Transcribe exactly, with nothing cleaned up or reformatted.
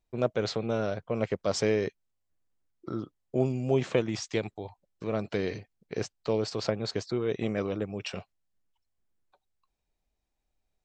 una persona con la que pasé l- un muy feliz tiempo durante es- todos estos años que estuve y me duele mucho.